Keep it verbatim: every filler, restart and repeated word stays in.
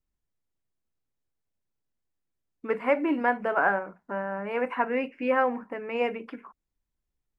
بتحبي المادة بقى، فهي بتحببك فيها ومهتمية بيكي.